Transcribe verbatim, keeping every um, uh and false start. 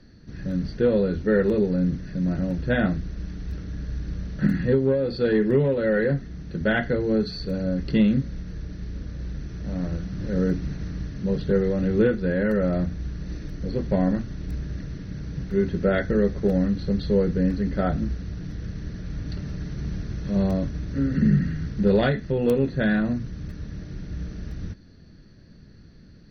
and still is very little in, in my hometown. It was a rural area. Tobacco was uh, king. Uh, there were, most everyone who lived there uh, was a farmer. Grew tobacco or corn, some soybeans and cotton. Uh, delightful little town.